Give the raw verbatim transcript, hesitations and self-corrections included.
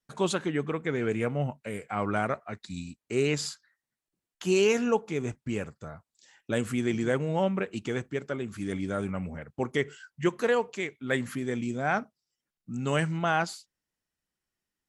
cosas que yo creo que deberíamos eh, hablar aquí es qué es lo que despierta la infidelidad en un hombre y qué despierta la infidelidad de una mujer. Porque yo creo que la infidelidad no es más